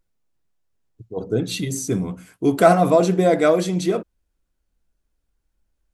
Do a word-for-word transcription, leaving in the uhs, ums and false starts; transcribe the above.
Importantíssimo. O carnaval de B H hoje em dia